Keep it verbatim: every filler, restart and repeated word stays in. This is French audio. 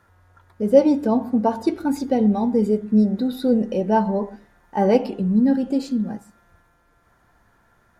Les habitants font partie principalement des ethnies Dusun et Baro, avec une minorité chinoise.